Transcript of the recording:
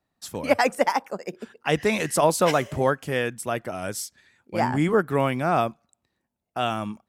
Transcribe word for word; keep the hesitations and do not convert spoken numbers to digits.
for. Yeah, exactly. I think it's also like poor kids like us. When yeah. we were growing up, um,